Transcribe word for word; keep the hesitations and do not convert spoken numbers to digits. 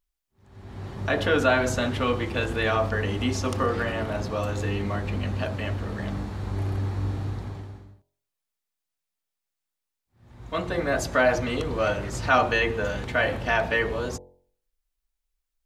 I chose Iowa Central because they offered a diesel program as well as a marching and pep band program. One thing that surprised me was how big the Triton Cafe was.